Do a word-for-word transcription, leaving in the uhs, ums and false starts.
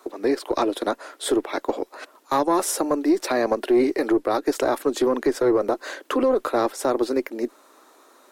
भन्दै यसको आलोचना सुरु भएको हो। आवास सम्बन्धी छाया मन्त्री एन्ड्रु ब्राक यसलाई आफ्नो जीवनकै सबैभन्दा ठूलो र खराब सार्वजनिक